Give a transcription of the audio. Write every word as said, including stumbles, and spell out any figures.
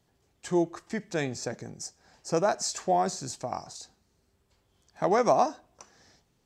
took fifteen seconds. So that's twice as fast. However,